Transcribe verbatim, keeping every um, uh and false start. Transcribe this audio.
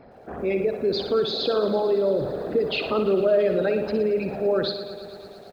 and get this first ceremonial pitch underway in the nineteen eighty-four